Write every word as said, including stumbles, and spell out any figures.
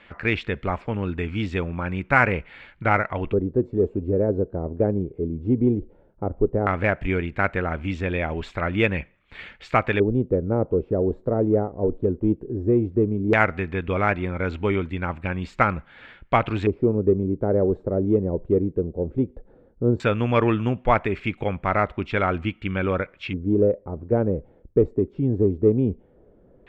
crește plafonul de vize umanitare, dar autoritățile sugerează că afganii eligibili ar putea avea prioritate la vizele australiene. Statele Unite, NATO și Australia au cheltuit zeci de miliarde de dolari în războiul din Afganistan. patruzeci și unu de militari australieni au pierit în conflict, însă numărul nu poate fi comparat cu cel al victimelor civile afgane, peste cincizeci de mii.